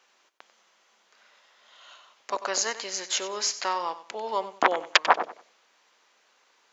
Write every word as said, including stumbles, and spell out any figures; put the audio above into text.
показать из за чего стало полом помпа